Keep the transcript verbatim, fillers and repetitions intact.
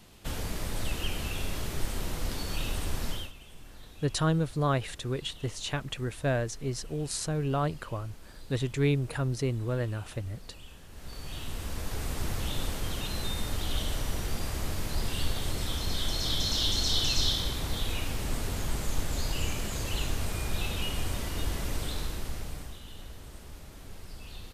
The time of life to which this chapter refers is all so like one that a dream comes in well enough in it.